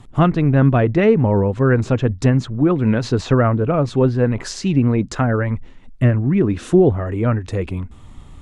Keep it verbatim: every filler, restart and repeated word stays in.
Hunting them by day, moreover, in such a dense wilderness as surrounded us was an exceedingly tiring and really foolhardy undertaking.